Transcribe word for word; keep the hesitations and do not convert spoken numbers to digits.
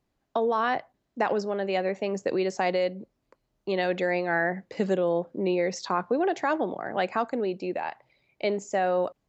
a lot. That was one of the other things that we decided, you know, during our pivotal New Year's talk. We want to travel more. Like, how can we do that? And so